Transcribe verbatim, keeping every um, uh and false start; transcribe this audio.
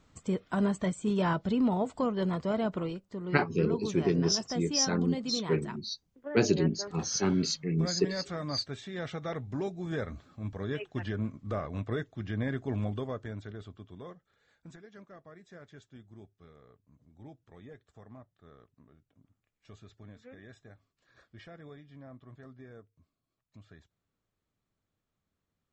Anastasia Primov, coordonatoarea proiectului Blogul Verde. Anastasia, bună dimineața! Residents are Sand Springs. Bună dimineața, Anastasia. Așadar, Blog Guvern, un proiect, cu gen, da, un proiect cu genericul Moldova pe înțelesul tuturor. Înțelegem că apariția acestui grup, grup, proiect, format, ce o să spuneți că este, își are originea într-un fel de, cum să-i spun,